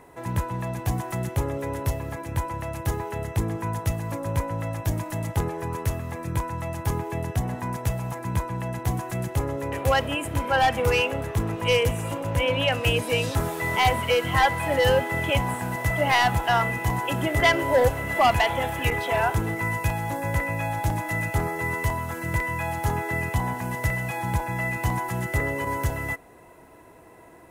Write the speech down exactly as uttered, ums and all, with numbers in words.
What these people are doing is really amazing, as it helps little kids to have, um, it gives them hope for a better future.